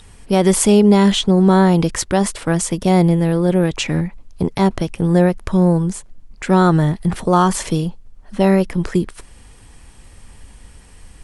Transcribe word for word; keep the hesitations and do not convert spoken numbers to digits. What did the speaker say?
We had the same national mind expressed for us again in their literature, in epic and lyric poems, drama and philosophy, a very complete